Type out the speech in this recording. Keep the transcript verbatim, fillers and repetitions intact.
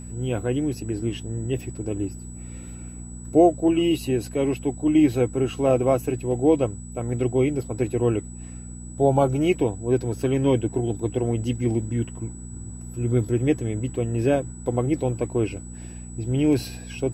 необходимости без лишнего, нефиг туда лезть. По кулисе, скажу, что кулиса пришла двадцать третьего года, там и другой индекс, смотрите ролик. По магниту, вот этому соленоиду круглому, по которому дебилы бьют любыми предметами, бить его нельзя, по магниту он такой же. Изменилось что-то.